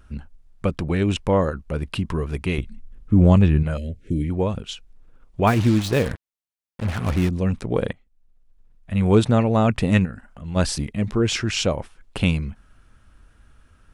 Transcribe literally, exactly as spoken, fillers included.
But the way was barred by the keeper of the gate, who wanted to know who he was, why he was there, and how he had learnt the way. And he was not allowed to enter unless the Empress herself came